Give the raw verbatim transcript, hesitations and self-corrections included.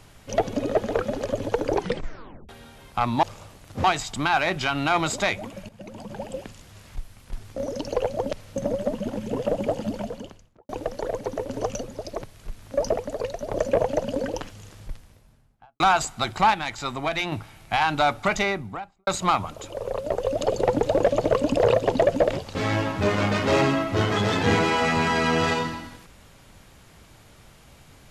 A mo moist marriage and no mistake. At last, the climax of the wedding and a pretty breathless moment.